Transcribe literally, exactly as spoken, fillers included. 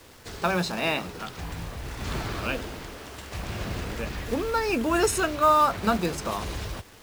たまりましたね。こんなにゴージャスさんがなんていうんですか、